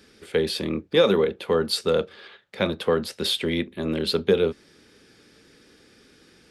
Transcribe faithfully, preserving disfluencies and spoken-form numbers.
facing the other way towards the kind of towards the street, and there's a bit of